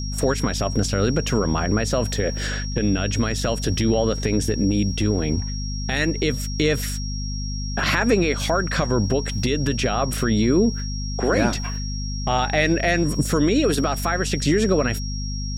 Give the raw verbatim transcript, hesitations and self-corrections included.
force myself necessarily, but to remind myself, to to nudge myself to do all the things that need doing. And if if having a hardcover book did the job for you, great. Yeah. Uh, and and for me, it was about five or six years ago when I